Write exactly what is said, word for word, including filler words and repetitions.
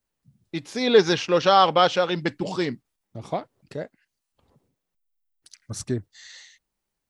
הציל איזה שלושה, ארבעה שערים בטוחים. נכון, כן. מסכים.